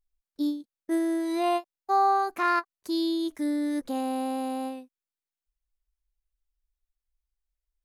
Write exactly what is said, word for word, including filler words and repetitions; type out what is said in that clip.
い、うえおかきくけ。